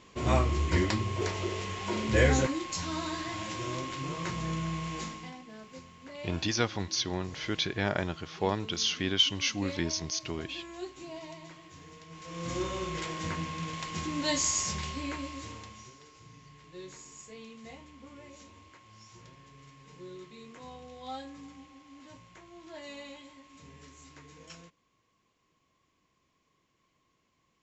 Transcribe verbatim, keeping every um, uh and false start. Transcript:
of you. There's a In dieser Funktion führte er eine Reform des schwedischen Schulwesens durch.